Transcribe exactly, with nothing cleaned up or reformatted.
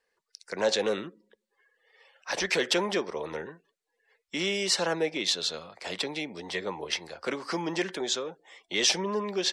그러나 저는 아주 결정적으로 오늘 이 사람에게 있어서 결정적인 문제가 무엇인가, 그리고 그 문제를 통해서 예수 믿는 것에